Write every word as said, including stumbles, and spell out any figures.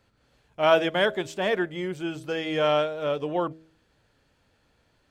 Uh, the American Standard uses the uh, uh, the word